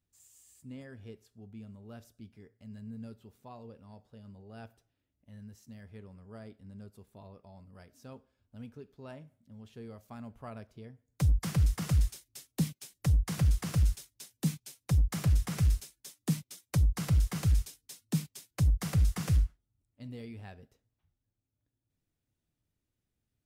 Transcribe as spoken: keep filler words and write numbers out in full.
snare hits will be on the left speaker, and then the notes will follow it and all play on the left, and then the snare hit on the right, and the notes will follow it all on the right. So let me click play, and we'll show you our final product here. And there you have it.